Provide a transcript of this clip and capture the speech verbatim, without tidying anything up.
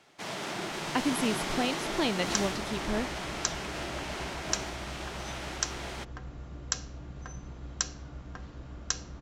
I can see it's plain as plain that you want to keep her.